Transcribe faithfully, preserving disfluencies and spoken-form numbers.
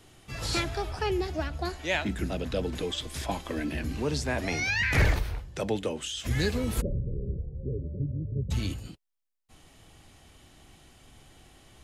Yeah. You could have a double dose of Fokker in him. What does that mean? Double dose. Little Fokker.